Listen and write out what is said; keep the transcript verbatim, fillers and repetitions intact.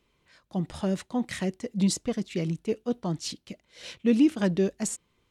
comme preuve concrète d'une spiritualité authentique. Le livre de